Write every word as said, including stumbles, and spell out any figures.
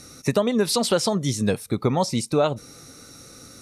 C'est en mille neuf cent soixante-dix-neuf que commence l'histoire